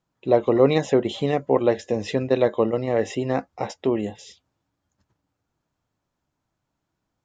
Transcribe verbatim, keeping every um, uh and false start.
La colonia se origina por la extensión de la colonia vecina Asturias.